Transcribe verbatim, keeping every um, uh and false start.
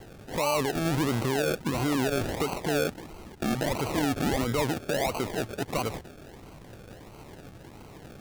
fall, they're easy to grip, the hand really sticks to it. And about the same thing, when it doesn't fall, it's, just, it's got a